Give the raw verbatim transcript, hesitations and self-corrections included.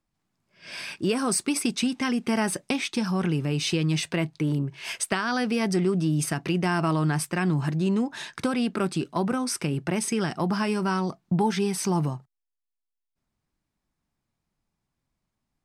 Jeho spisy čítali teraz ešte horlivejšie než predtým. Stále viac ľudí sa pridávalo na stranu hrdinu, ktorý proti obrovskej presile obhajoval Božie slovo.